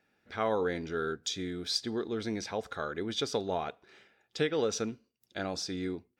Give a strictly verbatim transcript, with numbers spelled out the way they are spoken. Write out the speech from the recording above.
Power Ranger to Stuart losing his health card. It was just a lot. Take a listen, and I'll see you